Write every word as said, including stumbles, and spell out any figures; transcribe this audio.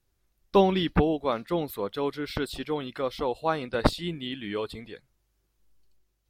动力博物馆众所周知是其中一个受欢迎的悉尼旅游景点。